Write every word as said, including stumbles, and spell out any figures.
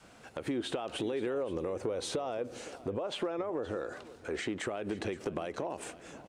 A few stops later on the northwest side, the bus ran over her as she tried to take the bike off.